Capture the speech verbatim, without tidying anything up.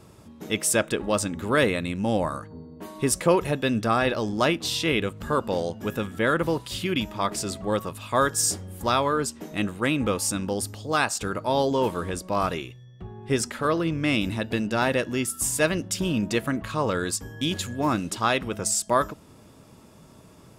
Except it wasn't gray anymore. His coat had been dyed a light shade of purple with a veritable cutie pox's worth of hearts, flowers, and rainbow symbols plastered all over his body. His curly mane had been dyed at least seventeen different colors, each one tied with a sparkle.